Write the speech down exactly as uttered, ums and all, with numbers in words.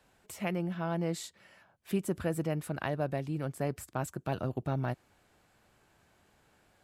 Henning Harnisch, Vizepräsident von Alba Berlin und selbst Basketball-Europameister.